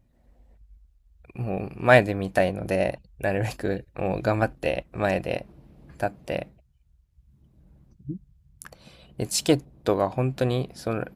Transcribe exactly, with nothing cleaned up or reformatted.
もう前で見たいので、なるべくもう頑張って前で立って、でチケットが本当に、その、